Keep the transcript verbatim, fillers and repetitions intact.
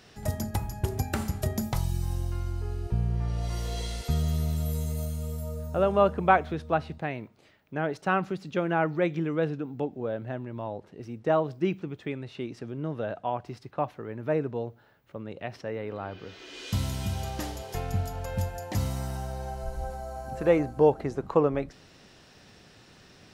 Hello and welcome back to A Splash of Paint. Now it's time for us to join our regular resident bookworm, Henry Malt, as he delves deeply between the sheets of another artistic offering available from the S A A Library. Today's book is The Colour Mix